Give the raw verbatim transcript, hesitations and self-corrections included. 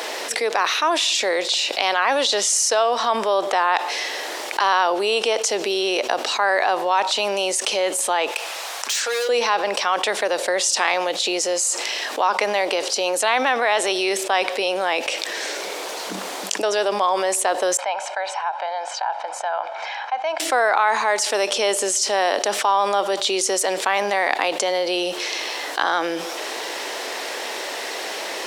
group at House Church, and I was just so humbled that uh, we get to be a part of watching these kids like truly have encounter for the first time with Jesus, walk in their giftings. And I remember as a youth like being like, those are the moments that those things first happen and stuff. And so I think for our hearts for the kids is to to fall in love with Jesus and find their identity. Um,